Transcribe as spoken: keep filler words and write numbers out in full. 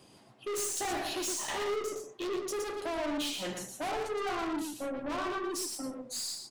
He stuck his hand into the punch and felt around for one of the stones.